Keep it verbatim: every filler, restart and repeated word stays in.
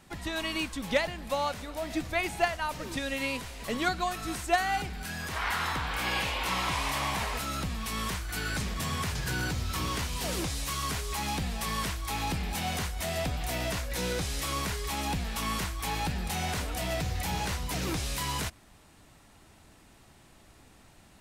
Opportunity to get involved. You're going to face that opportunity and you're going to say,